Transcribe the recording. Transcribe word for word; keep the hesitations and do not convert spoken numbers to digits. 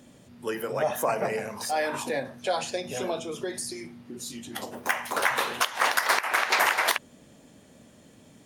leave at like five a.m. I understand. Josh, thank you yeah. so much. It was great to see you. Good to see you too.